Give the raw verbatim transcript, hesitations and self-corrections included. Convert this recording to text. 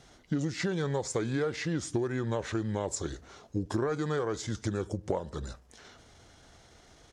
Изучение настоящей истории нашей нации, украденной российскими оккупантами.